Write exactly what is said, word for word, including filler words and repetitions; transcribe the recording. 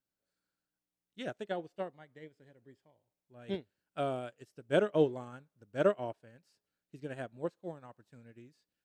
Yeah, I think I would start Mike Davis ahead of Breece Hall. Like, hmm. uh, it's the better O-line, the better offense. He's going to have more scoring opportunities.